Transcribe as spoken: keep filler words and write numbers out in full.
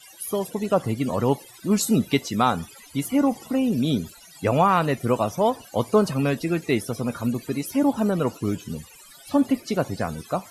소비가 되긴 어려울 수는 있겠지만 이 세로 프레임이 영화 안에 들어가서 어떤 장면을 찍을 때 있어서는 감독들이 세로 화면으로 보여주는 선택지가 되지 않을까?